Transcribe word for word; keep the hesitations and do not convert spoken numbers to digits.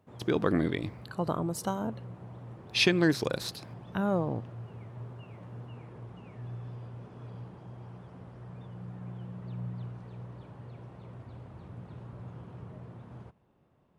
Spielberg movie. Called Amistad? Schindler's List. Oh.